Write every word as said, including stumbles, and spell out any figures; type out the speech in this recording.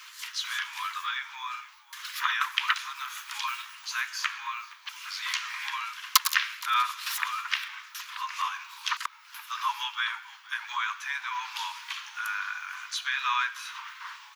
zwei Moll, drei Moll, vier Moll, fünf Moll, sechs Moll, sieben Moll, acht Moll und neun. Dann haben wir beim O R T da haben wir äh, zwei Leute.